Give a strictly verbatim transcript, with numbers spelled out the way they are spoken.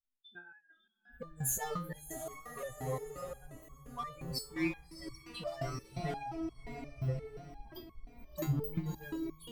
From the south end of the road, winding streets, try to